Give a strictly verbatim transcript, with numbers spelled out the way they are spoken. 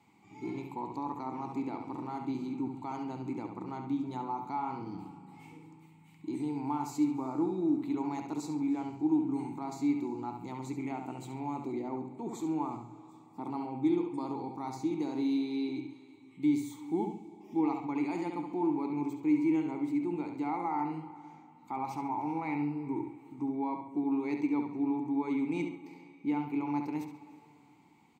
Ini kotor karena tidak pernah dihidupkan dan tidak pernah dinyalakan. Ini masih baru, kilometer sembilan puluh belum operasi tuh. Natnya masih kelihatan semua tuh ya, utuh semua. Karena mobil baru operasi dari dishub, bolak-balik aja ke pool buat ngurus perizinan. Habis itu nggak jalan, kalah sama online. dua puluh eh tiga puluh dua unit yang kilometernya